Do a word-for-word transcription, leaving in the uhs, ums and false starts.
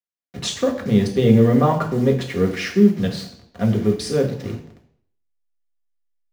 It struck me as being a remarkable mixture of shrewdness and of absurdity.